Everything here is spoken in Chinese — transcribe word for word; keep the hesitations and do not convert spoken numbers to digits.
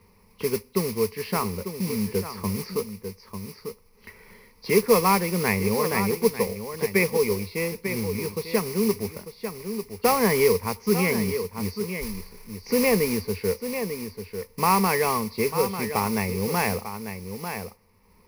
这个动作之上的意义的层次。杰克拉着一个奶牛，而奶牛不走，这背后有一些隐喻和象征的部分。当然也有它字面意思。字面的意思是，妈妈让杰克去把奶牛卖了。